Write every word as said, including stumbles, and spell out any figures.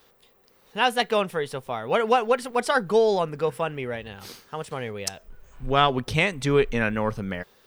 How's that going for you so far? What what what's what's our goal on the GoFundMe right now? How much money are we at? Well, we can't do it in a North America.